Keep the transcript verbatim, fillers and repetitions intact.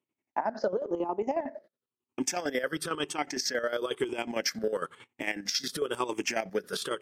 Absolutely. I'll be there. I'm telling you, every time I talk to Sarah, I like her that much more. And she's doing a hell of a job with the Star